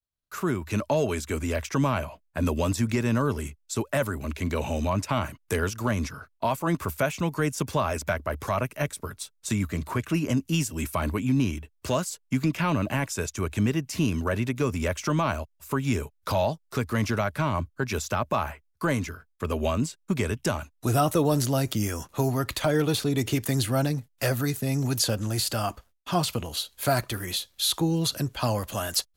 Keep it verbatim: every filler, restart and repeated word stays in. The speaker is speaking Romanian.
Crew can always go the extra mile, and the ones who get in early so everyone can go home on time. There's Grainger, offering professional-grade supplies backed by product experts so you can quickly and easily find what you need. Plus, you can count on access to a committed team ready to go the extra mile for you. Call, click Grainger dot com, or just stop by. Grainger, for the ones who get it done. Without the ones like you, who work tirelessly to keep things running, everything would suddenly stop. Hospitals, factories, schools, and power plants,